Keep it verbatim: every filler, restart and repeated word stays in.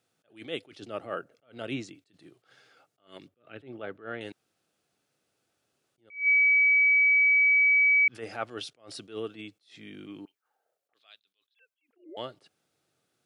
that we make, which is not hard, not easy to do. Um, but I think librarians, you know, they have a responsibility to provide the books that people want.